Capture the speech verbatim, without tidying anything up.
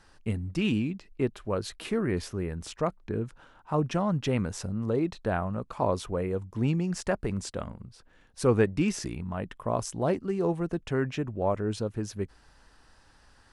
Indeed, it was curiously instructive how John Jameson laid down a causeway of gleaming stepping stones, so that Deasy might cross lightly over the turgid waters of his victory.